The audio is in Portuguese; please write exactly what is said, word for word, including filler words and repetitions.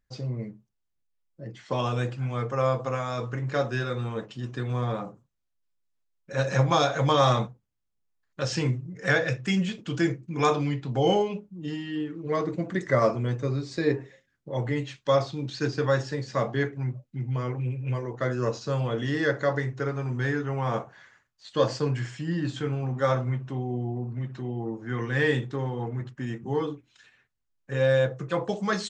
assim, a gente fala, né, que não é para para brincadeira, não. Aqui tem uma é, é uma é uma assim, é, é- tem de tudo, tem um lado muito bom e um lado complicado, né? Então, às vezes você alguém te passa, um- você, você vai sem saber para uma, uma localização ali, acaba entrando no meio de uma situação difícil, num lugar muito muito violento, muito perigoso. É porque é um pouco mais